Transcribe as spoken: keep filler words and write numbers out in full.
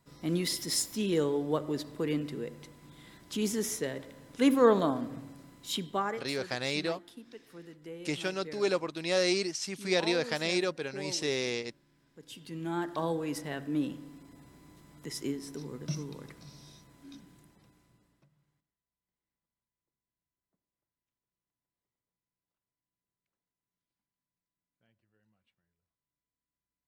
and used to steal what was put into it. Jesus said, "Leave her alone." She bought it Río de Janeiro, que yo no tuve la oportunidad de ir, sí fui a Río de Janeiro, pero no hice... But you do not always have me. This is the word of the Lord.